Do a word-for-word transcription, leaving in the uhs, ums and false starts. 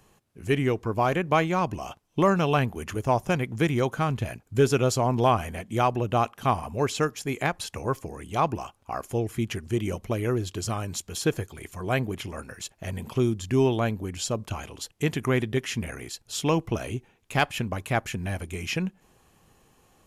Video provided by Yabla. Learn a language with authentic video content. Visit us online at yabla dot com or search the App Store for Yabla. Our full-featured video player is designed specifically for language learners and includes dual language subtitles, integrated dictionaries, slow play, caption-by-caption navigation,